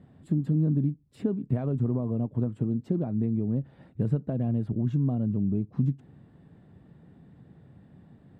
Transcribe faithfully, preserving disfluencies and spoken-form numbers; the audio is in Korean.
청년들이 취업이 대학을 졸업하거나 고등학교 졸업은 취업이 안 된 경우에 여섯 달 안에서 오십만 원 정도의 구직